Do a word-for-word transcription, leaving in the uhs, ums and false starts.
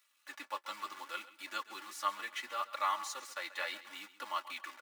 രണ്ടായിരത്തി പത്തൊൻപത് മുതൽ ഇത് ഒരു സംരക്ഷിത റാംസർ സൈറ്റായി നിയുക്തമാക്കിയിട്ടുണ്ട്.